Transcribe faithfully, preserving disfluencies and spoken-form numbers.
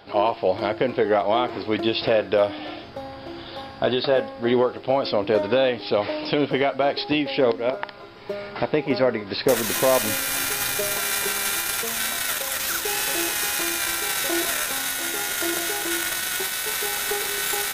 Awful. I couldn't figure out why, because we just had, uh, I just had reworked the points on it the other day. So as soon as we got back, Steve showed up. I think he's already discovered the problem.